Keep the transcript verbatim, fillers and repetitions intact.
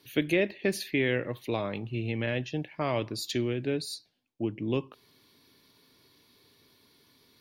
To forget his fear of flying, he imagined how the stewardess would look.